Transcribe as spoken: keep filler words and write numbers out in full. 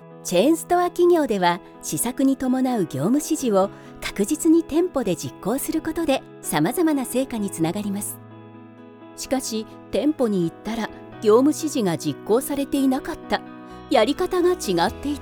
チェーンストア企業では施策に伴う業務指示を確実に店舗で実行することでさまざまな成果につながります。しかし店舗に行ったら業務指示が実行されていなかった、やり方が違ってい